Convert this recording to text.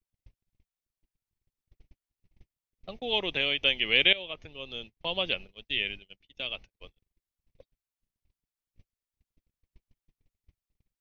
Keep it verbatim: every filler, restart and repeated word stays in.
한국어로 되어 있다는 게 외래어 같은 거는 포함하지 않는 거지? 예를 들면 피자 같은 거는.